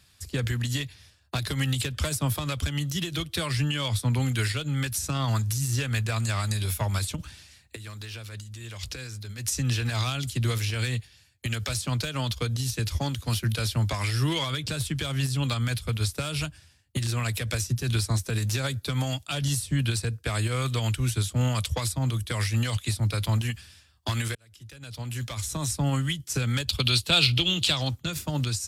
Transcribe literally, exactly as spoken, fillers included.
qui a publié un communiqué de presse en fin d'après-midi. Les docteurs juniors sont donc de jeunes médecins en dixième et dernière année de formation, ayant déjà validé leur thèse de médecine générale, qui doivent gérer une patientèle entre dix et trente consultations par jour. Avec la supervision d'un maître de stage, ils ont la capacité de s'installer directement à l'issue de cette période. En tout, ce sont trois cents docteurs juniors qui sont attendus en Nouvelle-Aquitaine, attendus par cinq cent huit maîtres de stage, dont quarante-neuf ans de